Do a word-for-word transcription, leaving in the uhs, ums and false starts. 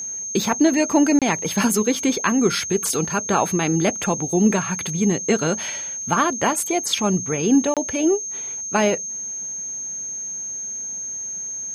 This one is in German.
Ich habe eine Wirkung gemerkt. Ich war so richtig angespitzt und habe da auf meinem Laptop rumgehackt wie eine Irre. War das jetzt schon Brain Doping? Weil